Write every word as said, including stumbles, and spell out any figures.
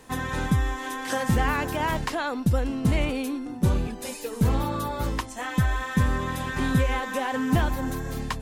Cause I got company. Boy, you picked the wrong time. Yeah, I got another